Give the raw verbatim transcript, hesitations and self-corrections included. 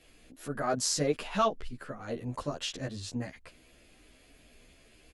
"For God's sake, help!" he cried, and clutched at his neck.